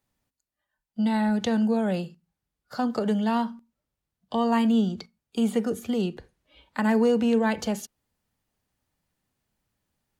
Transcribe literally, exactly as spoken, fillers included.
No, don't worry. Không, cậu đừng lo. All I need is a good sleep, and I will be right as